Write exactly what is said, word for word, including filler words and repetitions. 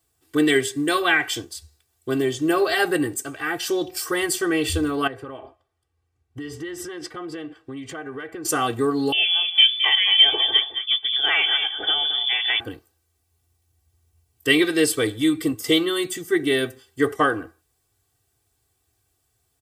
when there's no actions, when there's no evidence of actual transformation in their life at all. This dissonance comes in when you try to reconcile your law happening. Think of it this way. You continually to forgive your partner.